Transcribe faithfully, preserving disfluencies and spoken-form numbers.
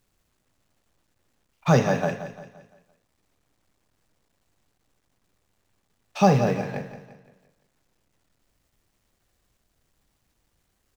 はいはいはいはいはいはい。はいはいはいはいはい。